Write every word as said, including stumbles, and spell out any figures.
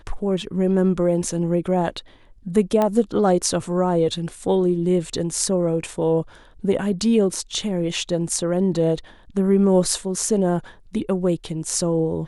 poured remembrance and regret, the gathered lights of riot and folly lived and sorrowed for, the ideals cherished and surrendered, the remorseful sinner, the awakened soul.